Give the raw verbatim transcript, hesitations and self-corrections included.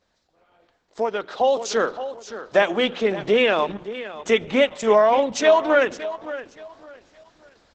for the culture that we condemn to get to our own children.